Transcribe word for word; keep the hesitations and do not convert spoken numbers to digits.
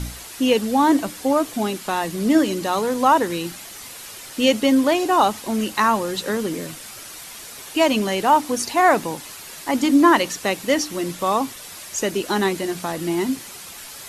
He had won a four point five million dollars lottery. He had been laid off only hours earlier. Getting laid off was terrible. I did not expect this windfall, said the unidentified man.